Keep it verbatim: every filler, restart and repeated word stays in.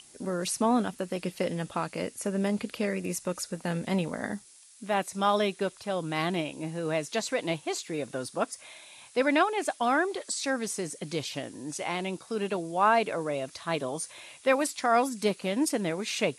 were small enough that they could fit in a pocket, so the men could carry these books with them anywhere. That's Molly Guptill Manning, who has just written a history of those books. They were known as Armed Services Editions and included a wide array of titles. There was Charles Dickens and there was Shakespeare.